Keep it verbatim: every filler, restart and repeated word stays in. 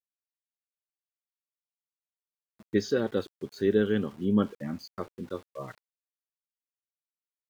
Bisher hat das Prozedere noch niemand ernsthaft hinterfragt.